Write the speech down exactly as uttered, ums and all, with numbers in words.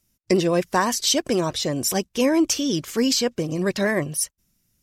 Enjoy fast shipping options like guaranteed free shipping and returns.